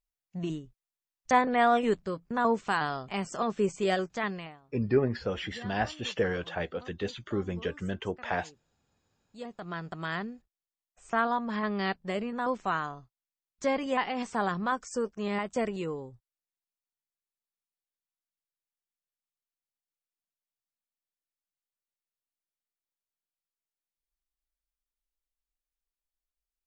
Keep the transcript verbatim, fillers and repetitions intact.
di channel YouTube Naufal S Official Channel. In doing so, she smashed the stereotype of the disapproving, judgmental past. Ya teman-teman, salam hangat dari Naufal. Ceria eh salah maksudnya cerio.